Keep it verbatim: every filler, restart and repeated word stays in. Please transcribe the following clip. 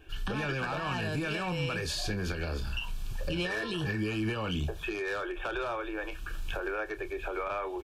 Día de varones, claro, día de hombres en esa casa. Y de Oli. Y de, y de Oli. Sí, de Oli. Saluda, Oli, vení. Saluda, que te quede saludar,